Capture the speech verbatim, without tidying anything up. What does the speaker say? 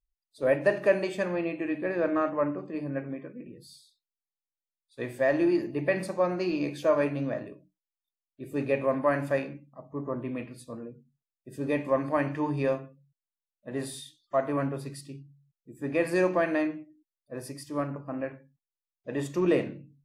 So at that condition we need to record one oh one to three hundred meter radius. So if value is depends upon the extra widening value. If we get one point five up to twenty meters only. If we get one point two here, that is forty-one to sixty. If we get zero point nine, that is sixty-one to one hundred. That is two lane.